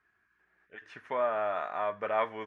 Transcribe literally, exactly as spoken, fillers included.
É tipo a, a Bravo